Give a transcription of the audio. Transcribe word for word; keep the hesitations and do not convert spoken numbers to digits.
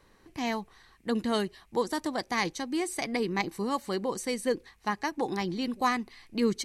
theo. Đồng thời, Bộ Giao thông Vận tải cho biết sẽ đẩy mạnh phối hợp với Bộ Xây dựng và các bộ ngành liên quan điều